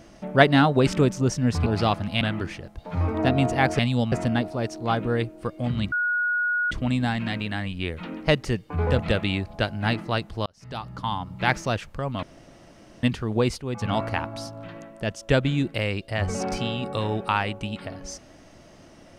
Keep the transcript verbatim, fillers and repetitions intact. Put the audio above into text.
Right now, Wastoids listeners can off an membership. That means access to annual Best of Night Flight's library for only twenty-nine ninety-nine a year. Head to www.nightflightplus.com backslash promo. Enter Wastoids in all caps. That's W A S T O I D S.